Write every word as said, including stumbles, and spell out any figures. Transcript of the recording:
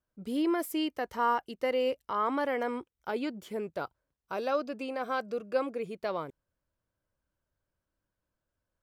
भीमसी तथा इतरे आमरणम् अयुध्यन्त, अलौद् दीनः दुर्गं गृहीतवान्।